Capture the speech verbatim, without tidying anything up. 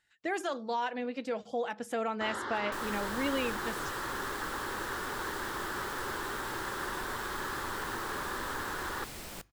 There's a lot. I mean, we could do a whole episode on this, but, you know, really just...